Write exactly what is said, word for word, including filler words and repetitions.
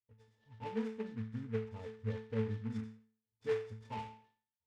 I'm not going to do the podcast every week just to talk.